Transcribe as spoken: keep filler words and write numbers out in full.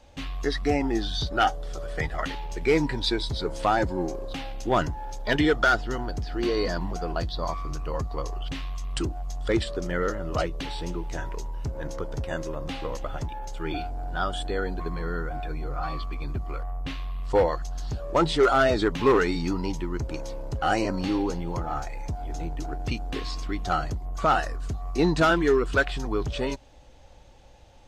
This game is not for the faint-hearted. The game consists of five rules. One, enter your bathroom at three A M with the lights off and the door closed. Two, face the mirror and light a single candle, then put the candle on the floor behind you. Three, now stare into the mirror until your eyes begin to blur. Four, once your eyes are blurry, you need to repeat. I am you and you are I. You need to repeat this three times. Five, in time your reflection will change.